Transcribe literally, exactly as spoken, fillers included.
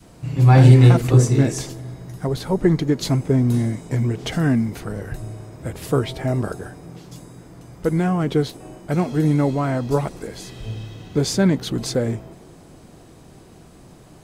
Imaginei que fosse isso. I was hoping to get something in return for that first hamburger. But now I just, I don't really know why I brought this. The cynics would say,